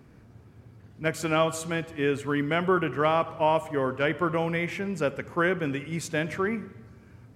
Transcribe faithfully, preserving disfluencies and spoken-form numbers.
Next announcement is remember to drop off your diaper donations at the crib in the east entry.